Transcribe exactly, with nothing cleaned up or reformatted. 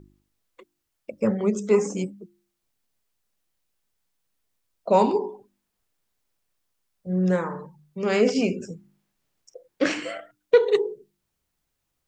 É muito específico. Como? Não, não é Egito.